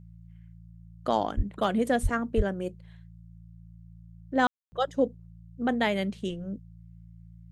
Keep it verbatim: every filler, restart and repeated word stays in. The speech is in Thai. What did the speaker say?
ก่อนก่อนที่จะสร้างพีระมิดแล้วก็ทุบบันไดนั้นทิ้ง